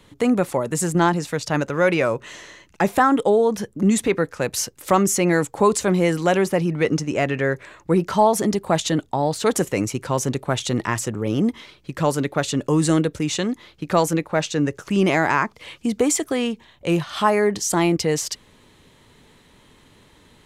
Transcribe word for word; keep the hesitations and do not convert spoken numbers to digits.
thing before. This is not his first time at the rodeo. I found old newspaper clips from Singer, quotes from his letters that he'd written to the editor, where he calls into question all sorts of things. He calls into question acid rain. He calls into question ozone depletion. He calls into question the Clean Air Act. He's basically a hired scientist.